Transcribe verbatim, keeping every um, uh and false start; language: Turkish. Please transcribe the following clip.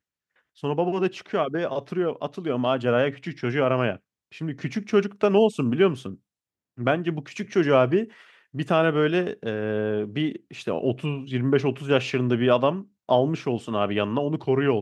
Sonra baba da çıkıyor abi, atılıyor, atılıyor maceraya küçük çocuğu aramaya. Şimdi küçük çocukta ne olsun biliyor musun? Bence bu küçük çocuğu abi bir tane böyle e, bir işte otuz yirmi beş otuz yaşlarında bir adam almış olsun abi yanına, onu koruyor